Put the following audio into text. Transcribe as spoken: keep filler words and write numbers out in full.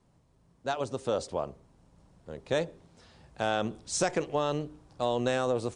That was the first one. Okay. Um, second one, oh, now there was a